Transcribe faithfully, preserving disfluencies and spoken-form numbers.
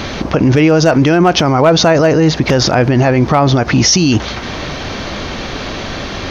putting videos up and doing much on my website lately is because I've been having problems with my P C.